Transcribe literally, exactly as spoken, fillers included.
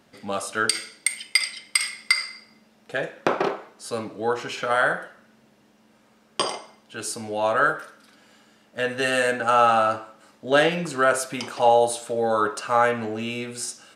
mustard, okay, some Worcestershire, just some water, and then uh, Lang's recipe calls for thyme leaves.